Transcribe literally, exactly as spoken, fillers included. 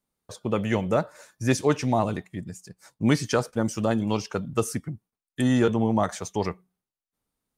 куда бьем, да, здесь очень мало ликвидности. Мы сейчас прям сюда немножечко досыпем. И я думаю, Макс сейчас тоже